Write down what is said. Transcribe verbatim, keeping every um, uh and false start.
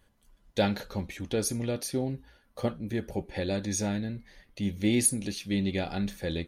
Dank Computersimulation konnten wir Propeller designen, die wesentlich weniger anfällig